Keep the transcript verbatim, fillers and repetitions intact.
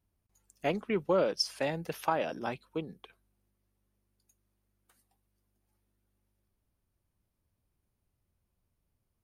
Angry words fan the fire like wind.